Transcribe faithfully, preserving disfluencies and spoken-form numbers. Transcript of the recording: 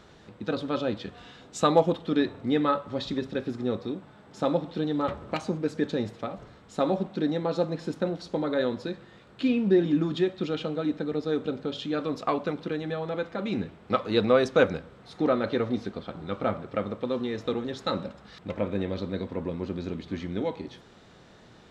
I teraz uważajcie, samochód, który nie ma właściwie strefy zgniotu, samochód, który nie ma pasów bezpieczeństwa, samochód, który nie ma żadnych systemów wspomagających, kim byli ludzie, którzy osiągali tego rodzaju prędkości, jadąc autem, które nie miało nawet kabiny? No, jedno jest pewne. Skóra na kierownicy, kochani. Naprawdę. Prawdopodobnie jest to również standard. Naprawdę nie ma żadnego problemu, żeby zrobić tu zimny łokieć.